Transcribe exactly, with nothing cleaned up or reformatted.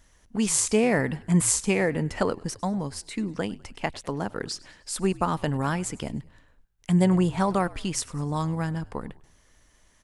We stared and stared until it was almost too late to catch the levers, sweep off and rise again, and then we held our peace for a long run upward.